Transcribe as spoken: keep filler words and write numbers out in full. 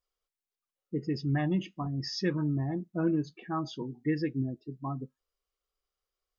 It is managed by a seven-man Owners' Council designated by the